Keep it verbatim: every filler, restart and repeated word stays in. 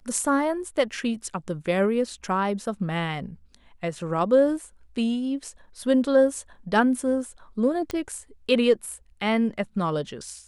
the science that treats of the various tribes of man, as robbers, thieves, swindlers, dunces, lunatics, idiots, and ethnologists.